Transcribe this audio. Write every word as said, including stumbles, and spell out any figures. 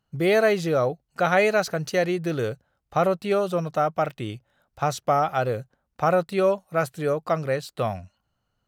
बे रायजोआव गाहाय राजखान्थियारि दोलो भारतीय जनता पार्टी (भाजपा) आरो भारतीय राष्ट्रीय कांग्रेस दं।